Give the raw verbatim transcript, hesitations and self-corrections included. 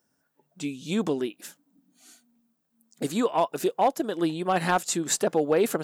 do you believe? If you, if you ultimately, you might have to step away from